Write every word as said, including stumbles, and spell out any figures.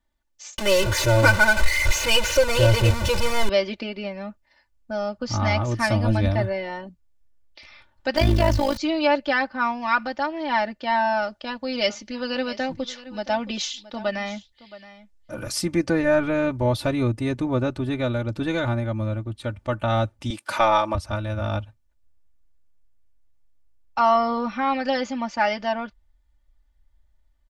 Snacks. अच्छा। Snacks तो नहीं, क्या क्या? लेकिन क्योंकि मैं वेजिटेरियन हूँ तो कुछ हाँ स्नैक्स वो तो खाने का समझ मन गया कर मैं। रहा है यार। पता नहीं सही क्या है। सोच रही हूँ यार, क्या खाऊं आप बताओ ना यार, क्या क्या कोई रेसिपी वगैरह बताओ, कुछ बताओ डिश तो बनाए। रेसिपी तो यार बहुत सारी होती है। तू बता तुझे क्या लग रहा है, तुझे क्या खाने का मन हो रहा है? कुछ चटपटा, तीखा, मसालेदार? आ, हाँ मतलब ऐसे मसालेदार और